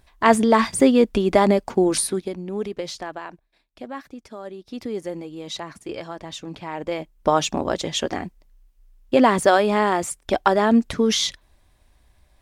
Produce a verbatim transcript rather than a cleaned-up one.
از لحظه دیدن کورسوی نوری بشنوم که وقتی تاریکی توی زندگی شخصی احاطه‌شون کرده باش مواجه شدن. یه لحظه هایی هست که آدم توش